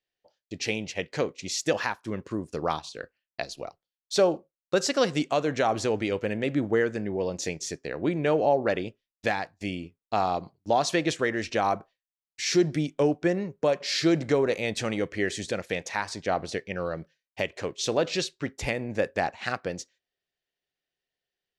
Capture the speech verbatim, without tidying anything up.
to change head coach. You still have to improve the roster as well. So let's take a look at the other jobs that will be open and maybe where the New Orleans Saints sit there. We know already that the um, Las Vegas Raiders job should be open, but should go to Antonio Pierce, who's done a fantastic job as their interim head coach. So let's just pretend that that happens.